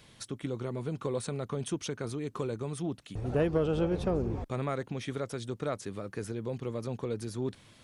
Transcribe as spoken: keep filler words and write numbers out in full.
Stukilogramowym kolosem na końcu przekazuje kolegom z łódki. Daj Boże, że wyciągnie. Pan Marek musi wracać do pracy. Walkę z rybą prowadzą koledzy z łódki.